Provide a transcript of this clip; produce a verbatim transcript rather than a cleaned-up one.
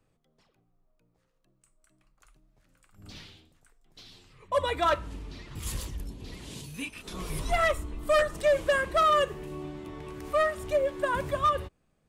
Oh my god! Victory! Yes! First game back on! First game back on!